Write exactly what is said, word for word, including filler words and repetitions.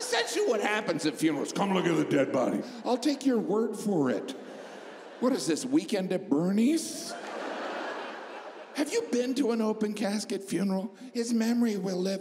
Essentially what happens at funerals, come look at the dead body. I'll take your word for it. What is this, Weekend at Bernie's? Have you been to an open casket funeral? His memory will live